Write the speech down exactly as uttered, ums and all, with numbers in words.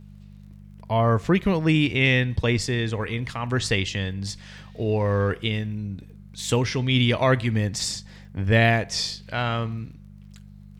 are frequently in places or in conversations or in social media arguments that um,